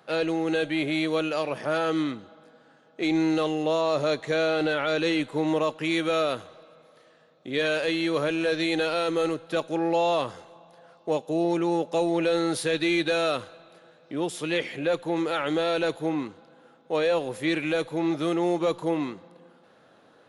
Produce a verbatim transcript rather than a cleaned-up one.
تسألون به والأرحام إن الله كان عليكم رقيبا يا أيها الذين آمنوا اتقوا الله وقولوا قولا سديدا يصلح لكم أعمالكم ويغفر لكم ذنوبكم